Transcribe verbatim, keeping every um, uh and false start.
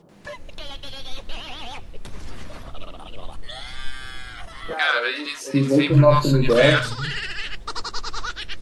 Cara, eles, eles vêm pro nosso universo